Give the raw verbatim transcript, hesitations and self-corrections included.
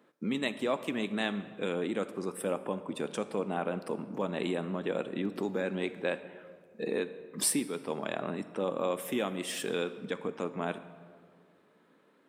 Mindenki, aki még nem uh, iratkozott fel a Pankutya csatornára, nem tudom, van-e ilyen magyar youtuber még, de uh, szívből tudom ajánlani. Itt a, a fiam is uh, gyakorlatilag már